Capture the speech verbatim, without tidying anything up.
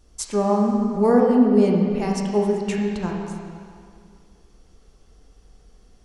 Strong, whirling wind passed over the treetops.